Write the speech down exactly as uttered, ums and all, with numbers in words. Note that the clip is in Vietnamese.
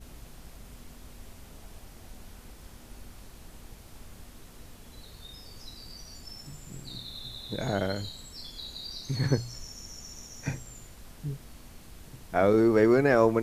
À. Ừ vậy bữa nào mình